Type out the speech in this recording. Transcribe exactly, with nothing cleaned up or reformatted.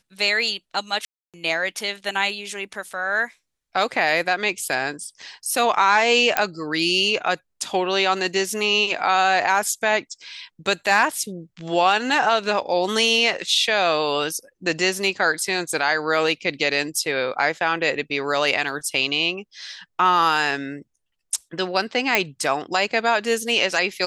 very a much narrative than I usually prefer. Okay, that makes sense. So I agree uh, totally on the Disney uh, aspect, but that's one of the only shows, the Disney cartoons that I really could get into. I found it to be really entertaining. Um, the one thing I don't like about Disney is I feel